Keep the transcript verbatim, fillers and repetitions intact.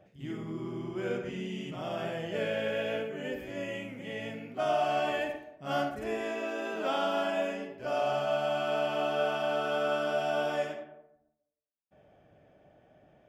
You will be my everything in life until I die.